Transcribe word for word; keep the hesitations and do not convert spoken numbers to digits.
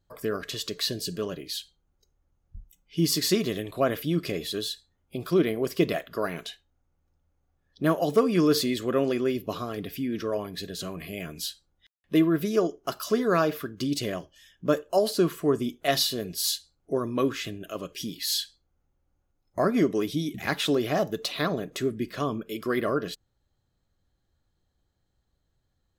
their artistic sensibilities. He succeeded in quite a few cases, including with Cadet Grant. Now, although Ulysses would only leave behind a few drawings in his own hands, they reveal a clear eye for detail, but also for the essence or emotion of a piece. Arguably, he actually had the talent to have become a great artist.